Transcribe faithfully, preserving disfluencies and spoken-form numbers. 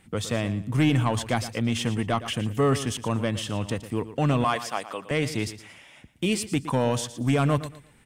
percent greenhouse gas emission reduction versus conventional jet fuel on a life cycle basis is because we are not